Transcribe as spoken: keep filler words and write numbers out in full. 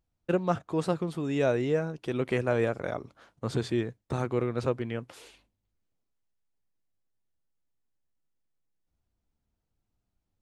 hacer más cosas con su día a día que lo que es la vida real. No sé si estás de acuerdo con esa opinión.